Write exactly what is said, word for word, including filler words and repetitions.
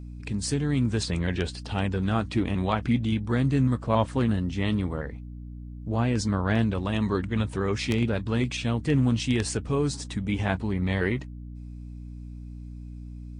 considering the singer just tied a knot to N Y P D Brendan McLaughlin in January. Why is Miranda Lambert gonna throw shade at Blake Shelton when she is supposed to be happily married?